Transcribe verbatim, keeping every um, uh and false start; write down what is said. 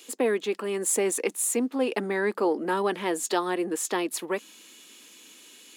Berejiklian says it's simply a miracle no one has died in the state's record.